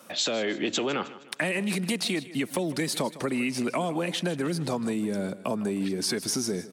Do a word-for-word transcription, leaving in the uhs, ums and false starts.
So it's a winner. And, and you can get to your, your full desktop pretty easily. Oh, well, actually, no, there isn't on the uh, on the uh, Surface, is there?